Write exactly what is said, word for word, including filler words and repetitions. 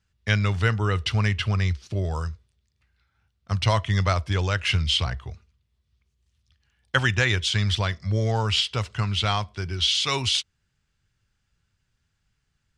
in November of twenty twenty-four. I'm talking about the election cycle. Every day it seems like more stuff comes out that is so